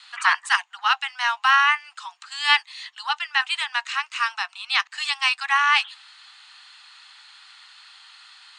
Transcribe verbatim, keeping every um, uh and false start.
จรจัดหรือว่าเป็นแมวบ้านของเพื่อนหรือว่าเป็นแมวที่เดินมาข้างทางแบบนี้เนี่ยคือยังไงก็ได้